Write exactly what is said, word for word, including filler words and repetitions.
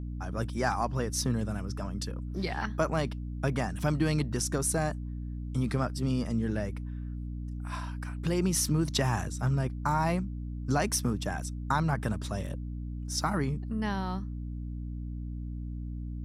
I'm like, yeah, I'll play it sooner than I was going to. Yeah. But like, again, if I'm doing a disco set and you come up to me and you're like, oh, God, play me smooth jazz. I'm like, I like smooth jazz. I'm not going to play it. Sorry. No.